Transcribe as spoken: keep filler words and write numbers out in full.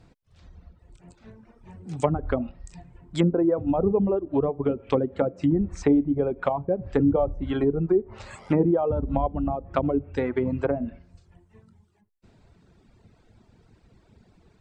வணக்கம். இன்றைய மருதமலர் உறவுகள் தொலைக்காட்சியின் செய்திகளுக்காக தென்காசியில் இருந்து நெறியாளர் மாமன்னா தமிழ் தேவேந்திரன்.